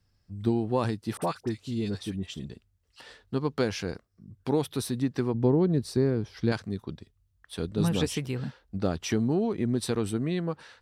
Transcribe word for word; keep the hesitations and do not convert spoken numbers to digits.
до уваги ті факти, які є на сьогоднішній день. Ну, по-перше, просто сидіти в обороні – це шлях нікуди. Це однозначно. Ми вже сиділи. Да. Чому? І ми це розуміємо.